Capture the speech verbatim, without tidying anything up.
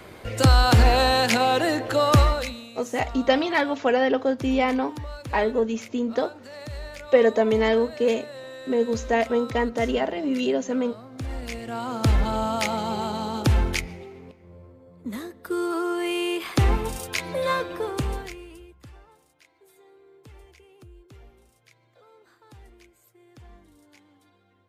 O sea, y también algo fuera de lo cotidiano, algo distinto, pero también algo que me gusta, me encantaría revivir, o sea, me